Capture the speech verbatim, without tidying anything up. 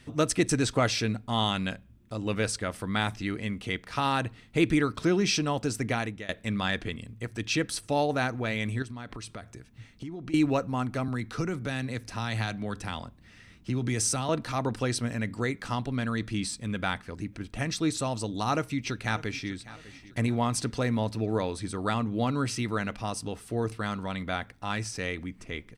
Let's get to this question on Laviska from Matthew in Cape Cod. Hey, Peter, clearly Shenault is the guy to get, in my opinion. If the chips fall that way, and here's my perspective, he will be what Montgomery could have been if Ty had more talent. He will be a solid Cobb replacement and a great complementary piece in the backfield. He potentially solves a lot of future cap issues, and he wants to play multiple roles. He's a round one receiver and a possible fourth round running back. I say we take